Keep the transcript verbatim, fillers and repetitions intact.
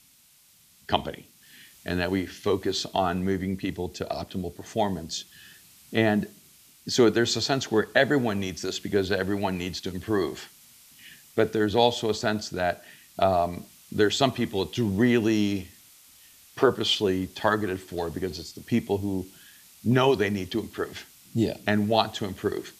company, and that we focus on moving people to optimal performance. And so there's a sense where everyone needs this because everyone needs to improve. But there's also a sense that um, there's some people it's really purposely targeted for because it's the people who know they need to improve yeah. and want to improve.